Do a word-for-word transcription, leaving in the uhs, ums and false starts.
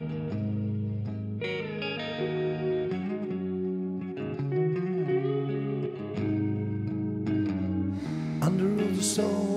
Under the soul.